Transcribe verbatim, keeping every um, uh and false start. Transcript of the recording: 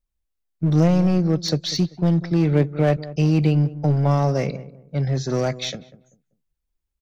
Blaney would subsequently regret aiding O'Malley in his election.